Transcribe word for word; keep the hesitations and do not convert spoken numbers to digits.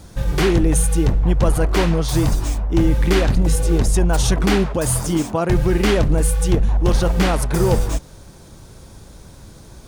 вылезти, не по закону жить и грех нести. Все наши глупости, порывы ревности ложат нас в гроб.